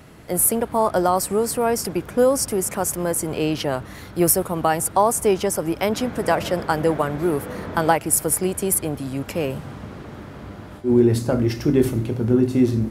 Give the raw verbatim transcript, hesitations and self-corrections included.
in Singapore allows Rolls-Royce to be close to its customers in Asia. It also combines all stages of the engine production under one roof, unlike its facilities in the U K. We will establish two different capabilities in